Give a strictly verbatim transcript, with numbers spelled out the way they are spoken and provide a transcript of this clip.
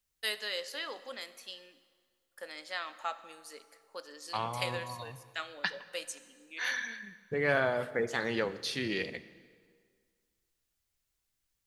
对对，所以我不能听可能像 pop music 或者是 Taylor Swift 哦，当我的背景音乐。这个非常有趣耶。